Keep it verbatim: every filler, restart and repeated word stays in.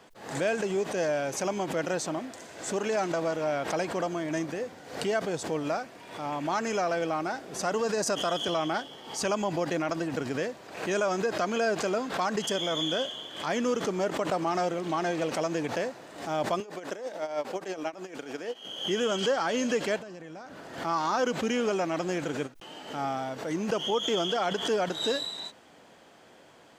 World youth silambam ஃபெடரேஷனும் Suruli ஆண்டவர் கலைக்கூடமும் இணைந்து கியாபே ஸ்கூலில் மாநில அளவிலான சர்வதேச தரத்திலான சிலம்பம் போட்டி நடந்துக்கிட்டு இருக்குது. இதில் வந்து தமிழகத்திலும் பாண்டிச்சேரியிலிருந்து ஐநூறுக்கும் மேற்பட்ட மாணவர்கள் மாணவிகள் கலந்துக்கிட்டு பங்கு பெற்று போட்டிகள் நடந்துக்கிட்டு இருக்குது. இது வந்து ஐந்து கேட்டகரியில் ஆறு பிரிவுகளில் நடந்துக்கிட்டு இருக்குது. இப்போ இந்த போட்டி வந்து அடுத்து அடுத்து